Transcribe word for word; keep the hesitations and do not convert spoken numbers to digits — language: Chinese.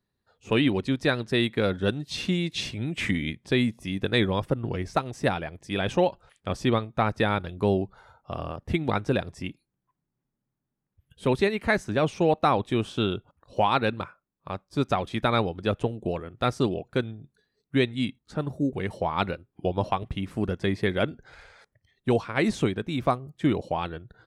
所以我就将这个人妻情曲这一集的内容分为上下两集来说，然后希望大家能够呃听完这两集。首先一开始要说到就是华人嘛，啊，这早期当然我们叫中国人，但是我更愿意称呼为华人。我们黄皮肤的这些人，有海水的地方就有华人，